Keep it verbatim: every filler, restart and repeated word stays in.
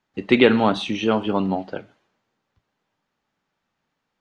est également un sujet environnemental.